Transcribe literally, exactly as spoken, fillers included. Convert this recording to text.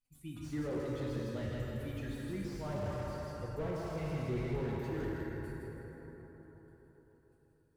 Feet zero inches in length and features three slide houses, a Bryce Canyon decor interior.